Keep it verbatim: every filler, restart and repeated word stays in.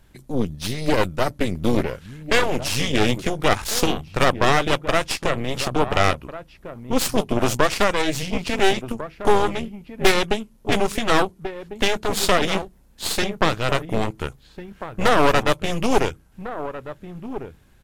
o dia da pendura. É um dia em que o garçom trabalha praticamente dobrado. Os futuros bacharéis em direito comem, bebem e, no final, tentam sair sem pagar a conta. Na hora da pendura,